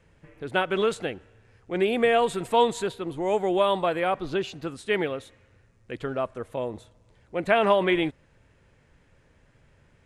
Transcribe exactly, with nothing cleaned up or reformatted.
has not been listening. When the emails and phone systems were overwhelmed by the opposition to the stimulus, they turned off their phones. When town hall meetings